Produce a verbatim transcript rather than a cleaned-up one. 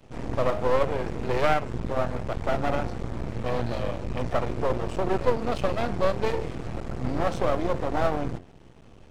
para poder desplegar todas nuestras cámaras en, eh, en territorio, sobre todo en una zona donde no se había tomado en